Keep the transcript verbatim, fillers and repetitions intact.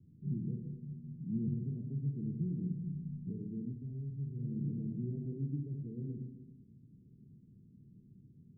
Y esa es la cosa que nos une, porque muchas veces en la vida política se ven